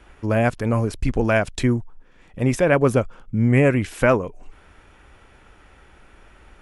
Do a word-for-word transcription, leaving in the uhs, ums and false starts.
laughed, and all his people laughed too. And he said I was a merry fellow.